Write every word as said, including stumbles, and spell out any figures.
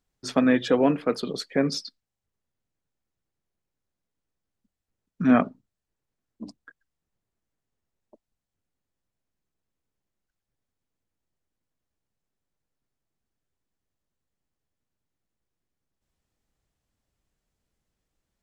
Das war Nature One, falls du das kennst. Ja,